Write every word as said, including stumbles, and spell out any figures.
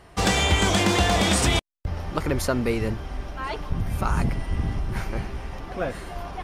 Look at him sunbathing. Fag. Fag. Cliff.